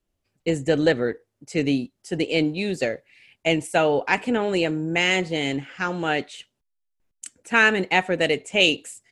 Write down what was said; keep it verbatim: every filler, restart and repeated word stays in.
is delivered to the to the end user. And so I can only imagine how much time and effort that it takes